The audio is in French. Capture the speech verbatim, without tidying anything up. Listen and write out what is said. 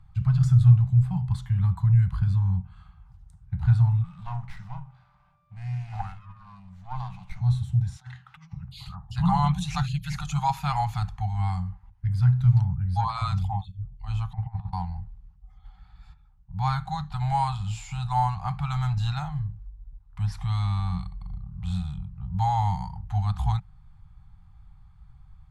je vais pas dire cette zone de confort parce que l'inconnu est présent, est présent là où tu vas. Mais euh, voilà, genre tu vois, ce sont des sacrifices. C'est quand même un petit sacrifice que tu vas faire en fait pour. Euh, exactement, exactement. Pour aller à l'étranger. Oui, je comprends totalement. Bon, écoute, moi je suis dans un peu le même dilemme, puisque. Bon, pour être honnête.